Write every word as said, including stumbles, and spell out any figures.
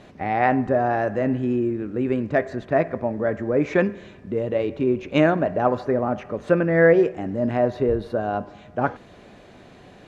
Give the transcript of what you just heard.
And uh, then he, leaving Texas Tech upon graduation, did a T H M at Dallas Theological Seminary, and then has his uh, doctorate.